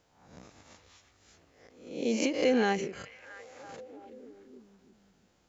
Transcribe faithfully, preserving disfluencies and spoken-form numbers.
иди ты нафиг